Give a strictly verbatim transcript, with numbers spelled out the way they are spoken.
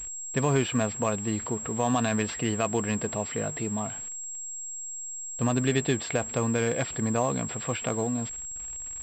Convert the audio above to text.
Det var hur som helst bara ett vykort och vad man än vill skriva borde det inte ta flera timmar. De hade blivit utsläppta under eftermiddagen för första gången.